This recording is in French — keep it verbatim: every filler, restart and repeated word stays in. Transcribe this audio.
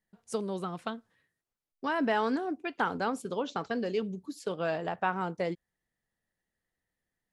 sur nos enfants? Oui, bien, on a un peu tendance, c'est drôle, je suis en train de lire beaucoup sur euh, la parentalité.